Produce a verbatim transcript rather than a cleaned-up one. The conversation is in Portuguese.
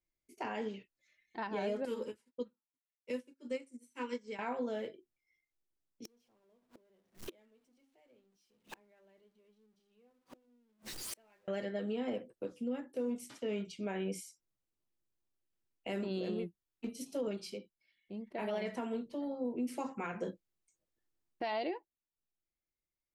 estágio. E aí eu, tô, eu, fico, eu fico dentro de sala de aula. Gente, é uma loucura. E é muito diferente a galera de hoje em dia com, sei lá, a galera da minha época, que não é tão distante, mas é, é muito, Sim, muito distante. A galera então. tá muito informada. Sério?